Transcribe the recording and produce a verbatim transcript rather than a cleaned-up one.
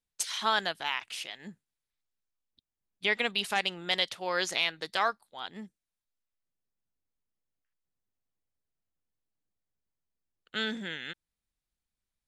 ton of action. You're going to be fighting Minotaurs and the Dark One. Mm-hmm.